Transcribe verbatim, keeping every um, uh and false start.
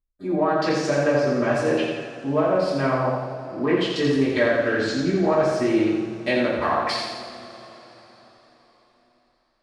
If you want to send us a message, let us know which Disney characters you want to see in the parks.